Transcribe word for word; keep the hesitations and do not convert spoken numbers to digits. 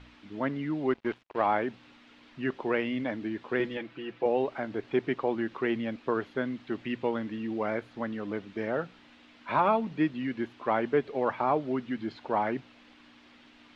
when you would describe Ukraine and the Ukrainian people and the typical Ukrainian person to people in the U S when you lived there, how did you describe it, or how would you describe